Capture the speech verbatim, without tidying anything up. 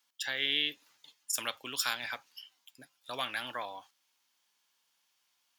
ใช้สำหรับคุณลูกค้าไงครับระหว่างนั่งรอ